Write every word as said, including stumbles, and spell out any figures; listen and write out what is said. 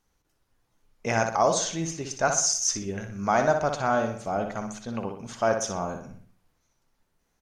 Er hat ausschließlich das Ziel, meiner Partei im Wahlkampf den Rücken frei zu halten.